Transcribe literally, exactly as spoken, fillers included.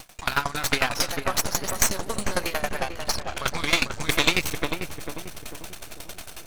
Hola, buenos días. Segundo día de regatas. Pues muy bien, muy feliz, feliz, feliz.